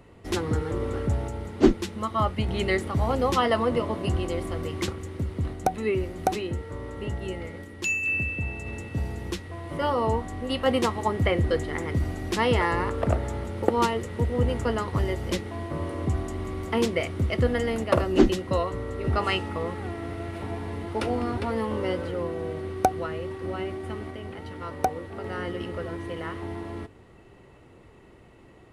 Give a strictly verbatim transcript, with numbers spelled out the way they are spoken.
Lang naman, diba? Maka-beginners ako, no? Kala mo, hindi ako beginner sa makeup. B, B, beginner. So, hindi pa din ako kontento dyan. Kaya, kukunin ko lang ulit ito. Ay, hindi. Ito na lang yung gagamitin ko. Yung kamay ko. Kukuha ko ng medyo white, white something, at saka gold. Paghahaluin ko lang sila.